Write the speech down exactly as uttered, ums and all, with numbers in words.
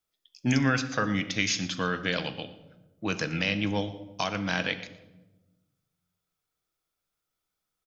Numerous permutations were available, with a manual, automatic,